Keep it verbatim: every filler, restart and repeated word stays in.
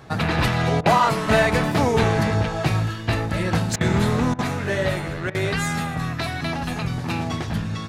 one-legged fool in a two-legged race.